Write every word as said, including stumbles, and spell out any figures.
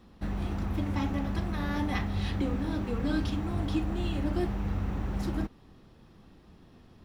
เป็นแฟนกันมาตั้งนานอ่ะเดี๋ยวเลิกเดี๋ยวเลิกคิดนู่นคิดนี่แล้วก็สุด